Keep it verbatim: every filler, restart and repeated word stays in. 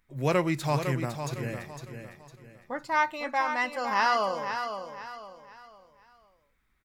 What are we talking, are we about, talking today? about today? We're talking We're about talking mental about health. health.